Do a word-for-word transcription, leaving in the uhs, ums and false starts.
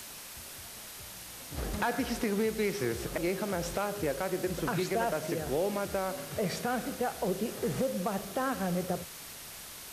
Άτυχη στιγμή επίσης. Είχαμε αστάθεια, κάτι δεν σου βγήκε με τα σηκώματα. Αισθάνθηκα ότι δεν πατάγανε τα